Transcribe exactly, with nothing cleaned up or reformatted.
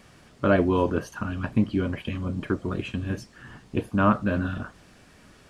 but I will this time. I think you understand what interpolation is. If not, then uh,